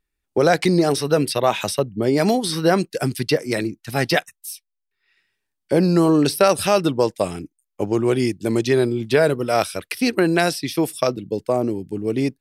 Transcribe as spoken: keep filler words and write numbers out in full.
ولكني انصدمت صراحة صدمة، يعني مو صدمت انفجأ، يعني تفاجأت انه الاستاذ خالد البلطان ابو الوليد لما جينا للجانب الاخر، كثير من الناس يشوف خالد البلطان وابو الوليد